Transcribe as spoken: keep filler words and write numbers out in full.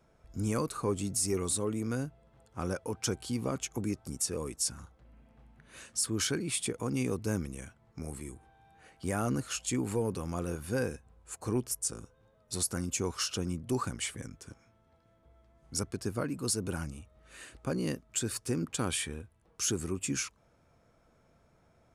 nie odchodzić z Jerozolimy, ale oczekiwać obietnicy Ojca. Słyszeliście o niej ode mnie, mówił. Jan chrzcił wodą, ale wy wkrótce zostaniecie ochrzczeni Duchem Świętym. Zapytywali go zebrani: Panie, czy w tym czasie przywrócisz